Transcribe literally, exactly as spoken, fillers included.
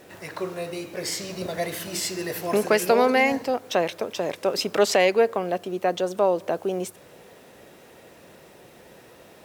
E con dei presidi magari fissi delle forze in questo dell'ordine? Momento, certo, certo, si prosegue con l'attività già svolta, quindi